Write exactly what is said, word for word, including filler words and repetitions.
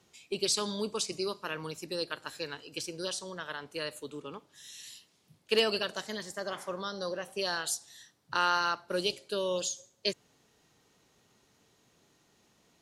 y que son muy positivos para el municipio de Cartagena y que sin duda son una garantía de futuro, ¿no? Creo que Cartagena se está transformando gracias a proyectos